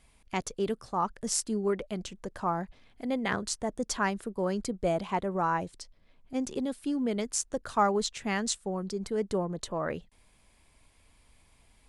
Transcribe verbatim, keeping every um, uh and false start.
At eight o'clock, a steward entered the car and announced that the time for going to bed had arrived, and in a few minutes the car was transformed into a dormitory.